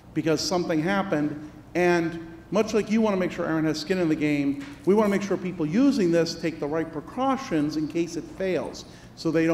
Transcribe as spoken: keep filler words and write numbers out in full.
because something happened, and much like you want to make sure Aaron has skin in the game, we want to make sure people using this take the right precautions in case it fails, so they don't